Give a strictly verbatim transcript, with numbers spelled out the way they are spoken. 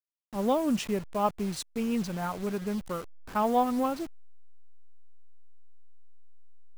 Alone she had fought these fiends and outwitted them for how long was it?